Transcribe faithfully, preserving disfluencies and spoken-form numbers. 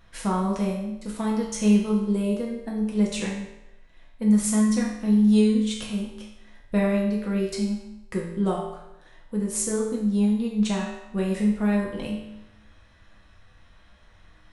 filed in to find a table laden and glittering. In the centre, a huge cake bearing the greeting "Good luck," with a silken Union Jack waving proudly.